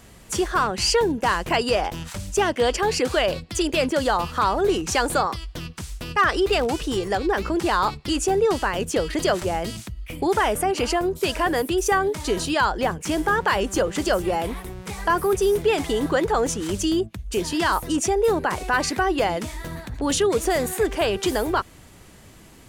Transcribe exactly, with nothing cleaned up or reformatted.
七号盛大开业，价格超实惠，进店就有好礼相送。大 一点五 匹冷暖空调一千六百九十九元，五百三十升对开门冰箱只需要两千八百九十九元，八公斤变频滚筒洗衣机只需要一千六百八十八元，五十五寸 四 K 智能网。